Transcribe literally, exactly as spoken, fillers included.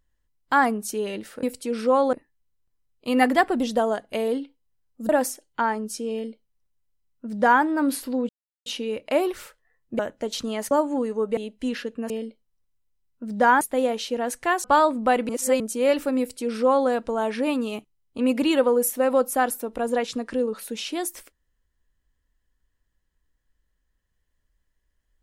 антиэльфы в тяжелой. Иногда побеждала эль, в раз антиэль. В данном случае эльф, точнее славу его пишет на эль. В данный настоящий рассказ пал в борьбе с антиэльфами в тяжелое положение, эмигрировал из своего царства прозрачнокрылых существ